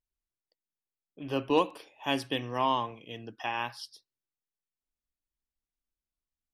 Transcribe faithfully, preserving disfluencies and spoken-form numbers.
The book has been wrong in the past.